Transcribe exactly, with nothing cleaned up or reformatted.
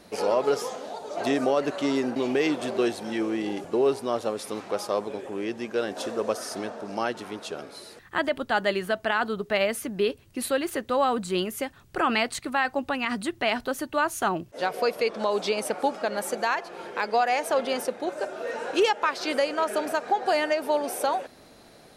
As obras, de modo que no meio de dois mil e doze nós já estamos com essa obra concluída e garantido o abastecimento por mais de vinte anos. A deputada Lisa Prado, do P S B, que solicitou a audiência, promete que vai acompanhar de perto a situação. Já foi feita uma audiência pública na cidade, agora essa audiência pública, e a partir daí nós estamos acompanhando a evolução.